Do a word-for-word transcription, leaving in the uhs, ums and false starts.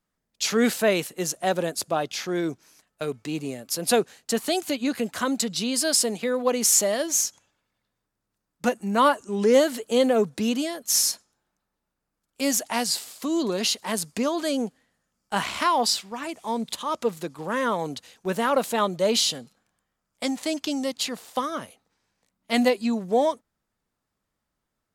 True faith is evidenced by true obedience. And so to think that you can come to Jesus and hear what he says, but not live in obedience, is as foolish as building a house right on top of the ground without a foundation and thinking that you're fine and that you won't